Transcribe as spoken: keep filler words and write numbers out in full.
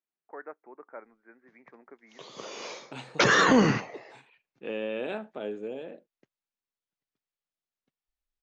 corda toda, cara, no duzentos e vinte, eu nunca vi isso. É, rapaz, é...